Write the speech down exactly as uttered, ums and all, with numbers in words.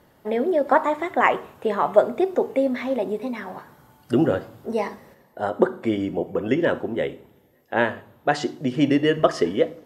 Nếu như có tái phát lại thì họ vẫn tiếp tục tiêm hay là như thế nào ạ? Đúng rồi. Dạ. À, bất kỳ một bệnh lý nào cũng vậy. À, bác sĩ đi khi đi đến bác sĩ á,